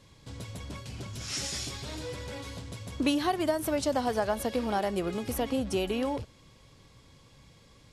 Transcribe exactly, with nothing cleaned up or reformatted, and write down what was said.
बिहार विधानसभेच्या दहा जागांसाठी होणाऱ्या निवडणुकीसाठी जेडीयू